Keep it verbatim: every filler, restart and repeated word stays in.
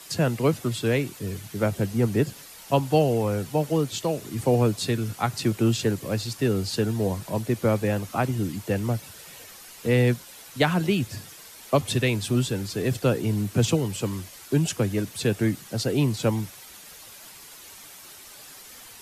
tager en drøftelse af, øh, i hvert fald lige om lidt, om hvor, øh, hvor rådet står i forhold til aktiv dødshjælp og assisteret selvmord, om det bør være en rettighed i Danmark. Øh, jeg har ledt op til dagens udsendelse efter en person, som ønsker hjælp til at dø. Altså en, som